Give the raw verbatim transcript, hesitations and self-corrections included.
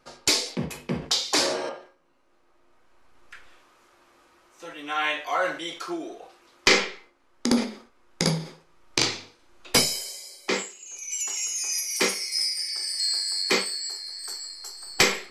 thirty-nine, R and B Cool.